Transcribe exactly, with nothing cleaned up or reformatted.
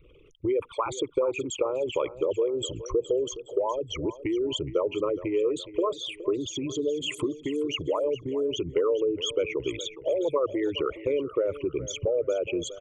We have classic Belgian styles like doublings and triples, quads, wit beers, and Belgian I P As, plus spring seasonals, fruit beers, wild beers, and barrel-aged specialties. All of our beers are handcrafted in small batches